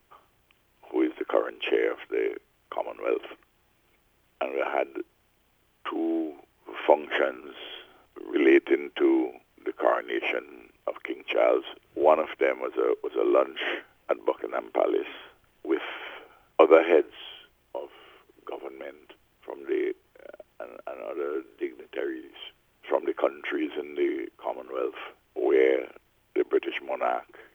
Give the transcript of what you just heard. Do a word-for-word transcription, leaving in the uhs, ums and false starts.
who is the current chair of the Commonwealth. And we had two functions relating to the coronation of King Charles. One of them was a was a lunch at Buckingham Palace with other heads of government from the uh, and, and other dignitaries from the countries in the Commonwealth, where the British monarch